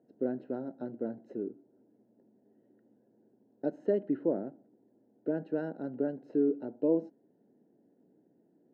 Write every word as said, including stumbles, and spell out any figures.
branch one and branch two. As said before, branch one and branch two are both